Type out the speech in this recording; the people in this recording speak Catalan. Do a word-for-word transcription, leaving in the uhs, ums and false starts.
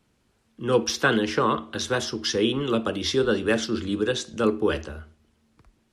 No obstant això, es va succeint l'aparició de diversos llibres del poeta.